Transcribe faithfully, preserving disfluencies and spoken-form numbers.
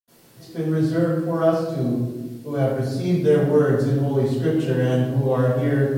It's been reserved for us to, who have received their words in Holy Scripture and who are here